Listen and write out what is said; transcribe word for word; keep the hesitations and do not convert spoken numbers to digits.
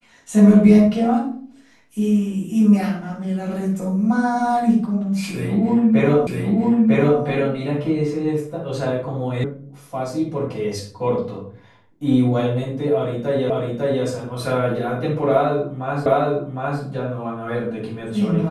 Se me olvidan que van y, y me ama a mí la retomar y como que, Sí, uy, pero, no, uy, pero, pero no. mira que ese está, o sea, como es fácil porque es corto. Igualmente, ahorita ya están, o sea, ya temporadas más, más ya no van a ver de Kimetsu Y no ahorita.